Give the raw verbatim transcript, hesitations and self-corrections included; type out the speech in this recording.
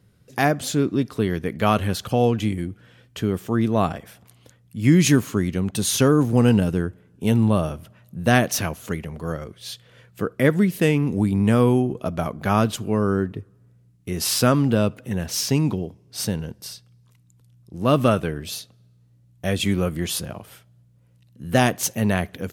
Absolutely clear that God has called you to a free life. Use your freedom to serve one another in love. That's how freedom grows. For everything we know about God's Word is summed up in a single sentence. Love others as you love yourself. That's an act of